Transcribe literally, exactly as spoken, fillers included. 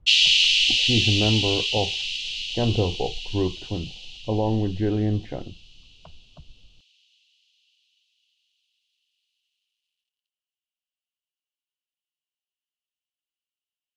He is a member of Cantopop Group Twins, along with Jillian Chung.